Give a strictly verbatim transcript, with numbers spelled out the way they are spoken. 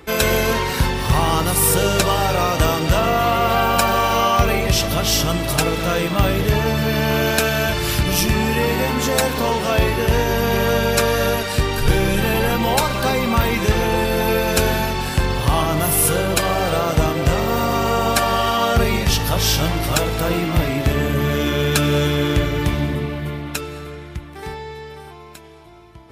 Anası var adamlar ешқашан қартаймайды, жүрегім жер толғайды, көңілім ортаймайды. Анасы бар адамдар ешқашан қартаймайды.